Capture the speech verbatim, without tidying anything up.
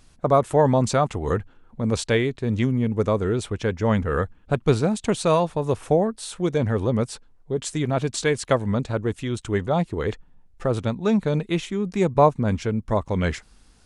About four months afterward, when the state, in union with others which had joined her, had possessed herself of the forts within her limits, which the United States government had refused to evacuate, President Lincoln issued the above-mentioned proclamation.